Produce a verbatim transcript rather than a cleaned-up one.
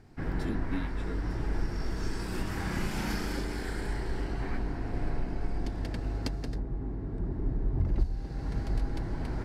to be true.